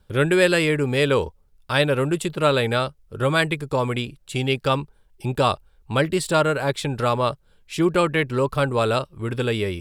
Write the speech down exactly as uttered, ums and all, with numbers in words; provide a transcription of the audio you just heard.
రెండువేల ఏడు మేలో ఆయన రెండు చిత్రాలైన రొమాంటిక్ కామెడీ చీనీ కమ్ ఇంకా multi starrer action drama shootout at Lokhandwala విడుదలయ్యాయి.